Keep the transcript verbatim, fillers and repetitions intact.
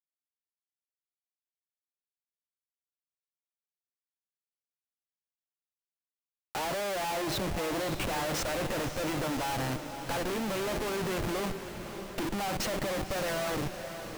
अरे यार इसमें फेवरेट क्या है, सारे कैरेक्टर ही दमदार हैं। कार्लिन भैया को ही देख लो, कितना अच्छा कैरेक्टर है और